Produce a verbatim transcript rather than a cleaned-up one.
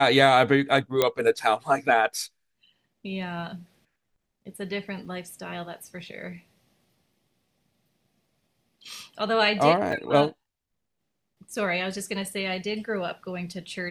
Uh, yeah, I be- I grew up in a town like that. Yeah, it's a different lifestyle, that's for sure. Although I did All right. grow up, Well, sorry, I was just going to say I did grow up going to church